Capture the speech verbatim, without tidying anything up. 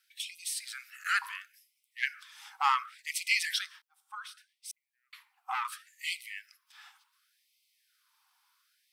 season Advent. Yeah. Um, and today is actually the first season of Advent.